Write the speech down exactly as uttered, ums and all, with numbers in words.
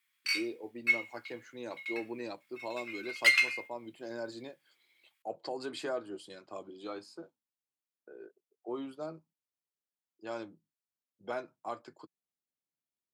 E, o bilmem hakem şunu yaptı, o bunu yaptı falan böyle saçma sapan bütün enerjini aptalca bir şey harcıyorsun yani tabiri caizse. E, o yüzden yani ben artık